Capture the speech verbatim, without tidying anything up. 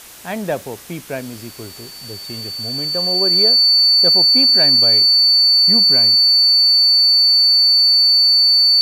and therefore, P prime is equal to the change of momentum over here. Therefore, P prime by U prime